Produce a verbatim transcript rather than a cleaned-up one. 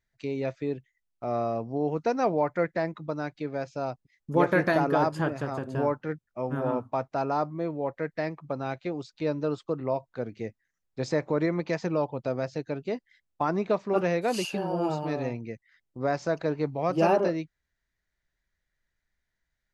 के, या फिर आ, वो होता है ना वाटर टैंक बना के वैसा, या वाटर फिर टैंक का, तालाब अच्छा में, अच्छा हाँ अच्छा अच्छा। वाटर हाँ वो, हाँ। पा- तालाब में वाटर टैंक बना के उसके अंदर उसको लॉक करके, जैसे एक्वेरियम में कैसे लॉक होता है वैसे करके, पानी का फ्लो रहेगा लेकिन अच्छा वो उसमें रहेंगे, वैसा करके बहुत सारे यार, तरीके।